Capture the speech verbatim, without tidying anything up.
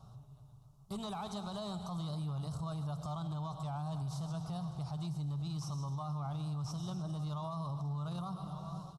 إن العجب لا ينقضي أيها الإخوة إذا قارنا واقع هذه الشبكة بحديث النبي صلى الله عليه وسلم الذي رواه أبو هريرة